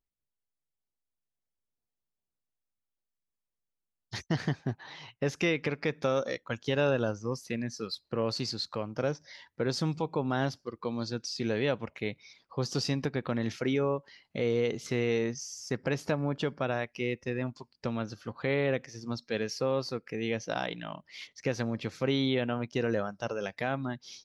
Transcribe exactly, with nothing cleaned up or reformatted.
Es que creo que todo, eh, cualquiera de las dos tiene sus pros y sus contras, pero es un poco más por cómo es tu estilo de vida, porque justo siento que con el frío eh, se, se presta mucho para que te dé un poquito más de flojera, que seas más perezoso, que digas, ay no, es que hace mucho frío, no me quiero levantar de la cama,